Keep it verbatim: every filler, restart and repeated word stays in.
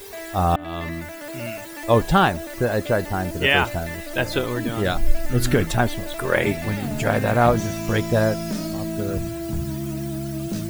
Um, mm. Oh, thyme. I tried thyme for the yeah, first time. That's what we're doing. Yeah, it's good. Thyme smells great when you dry that out. Just break that off the